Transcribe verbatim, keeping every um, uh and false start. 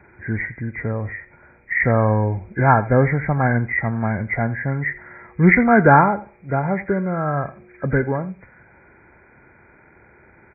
juicy details. So yeah, those are some of my some of my intentions. Losing my dad, that has been a a big one.